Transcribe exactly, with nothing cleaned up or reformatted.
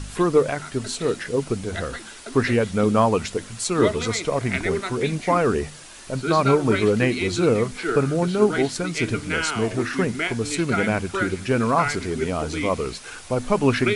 further active search open to her, for she had no knowledge that could serve as a starting point for inquiry, and not only her innate reserve, but a more noble sensitiveness made her shrink from assuming an attitude of generosity in the eyes of others by publishing